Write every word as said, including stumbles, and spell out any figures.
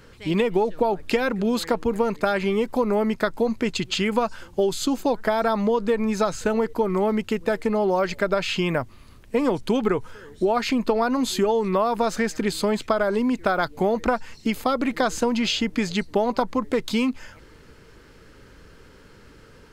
e negou qualquer busca por vantagem econômica competitiva ou sufocar a modernização econômica e tecnológica da China. Em outubro, Washington anunciou novas restrições para limitar a compra e fabricação de chips de ponta por Pequim,